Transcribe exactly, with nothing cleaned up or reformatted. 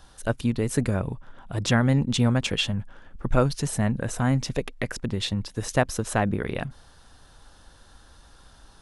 A few days ago, a German geometrician proposed to send a scientific expedition to the steppes of Siberia.